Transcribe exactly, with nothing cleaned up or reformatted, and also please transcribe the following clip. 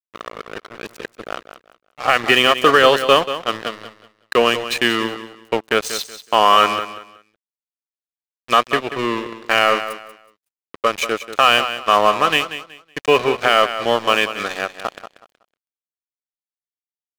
I'm getting off the rails, though. I'm, I'm going to focus on not people who have a bunch of time, not a lot of money, people who have more money than they have time.